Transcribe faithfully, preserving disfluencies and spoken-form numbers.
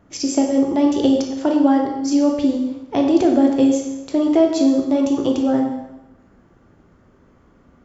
sixty-seven ninety-eight forty-one zero P and date of birth is twenty-third June nineteen eighty-one.